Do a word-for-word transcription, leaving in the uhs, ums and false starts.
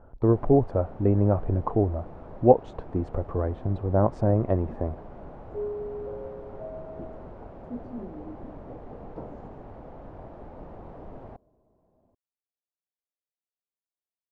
The reporter, leaning up in a corner, watched these preparations without saying anything.